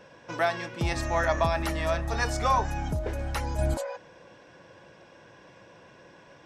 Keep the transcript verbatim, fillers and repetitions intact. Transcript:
Brand new P S four, abangan ninyo yun. But let's go!